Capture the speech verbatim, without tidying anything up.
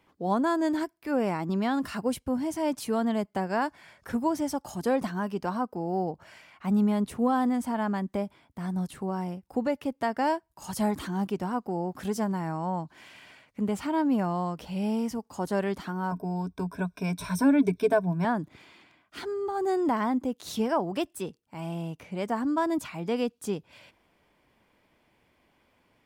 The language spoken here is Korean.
원하는 학교에 아니면 가고 싶은 회사에 지원을 했다가 그곳에서 거절당하기도 하고 아니면 좋아하는 사람한테 나 너 좋아해 고백했다가 거절당하기도 하고 그러잖아요. 근데 사람이요 계속 거절을 당하고 또 그렇게 좌절을 느끼다 보면 한 번은 나한테 기회가 오겠지. 에이 그래도 한 번은 잘 되겠지.